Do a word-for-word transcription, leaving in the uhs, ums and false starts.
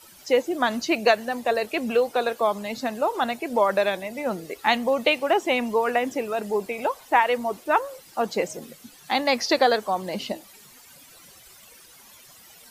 వచ్చేసి మంచి గంధం కలర్ కి బ్లూ కలర్ కాంబినేషన్ లో మనకి బార్డర్ అనేది ఉంది. అండ్ బూటీ కూడా same gold and silver బూటీలో sari మొత్తం వచ్చేసింది. And next colour combination